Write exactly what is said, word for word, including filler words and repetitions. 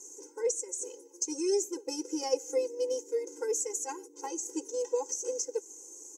Processing. To use the B P A-free mini food processor, place the gearbox into the